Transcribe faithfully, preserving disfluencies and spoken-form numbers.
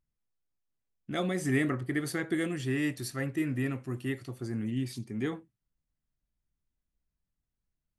Não, mas lembra, porque daí você vai pegando o jeito, você vai entendendo por que que eu tô fazendo isso, entendeu?